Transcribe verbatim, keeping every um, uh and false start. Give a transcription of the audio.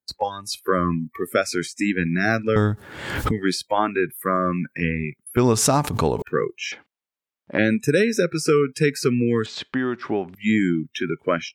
response from Professor Stephen Nadler, who responded from a philosophical approach. And today's episode takes a more spiritual view to the question.